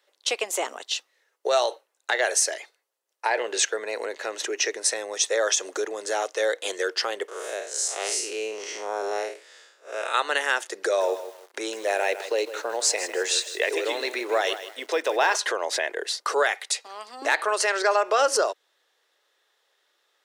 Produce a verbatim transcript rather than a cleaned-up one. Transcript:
chicken sandwich? Well, I gotta say, I don't discriminate when it comes to a chicken sandwich. There are some good ones out there, and they're trying to... I'm gonna have to go, being that I played Colonel Sanders. I it would you, only be right. You played the last Colonel Sanders. Correct. Mm-hmm. That Colonel Sanders got a lot of buzz, though.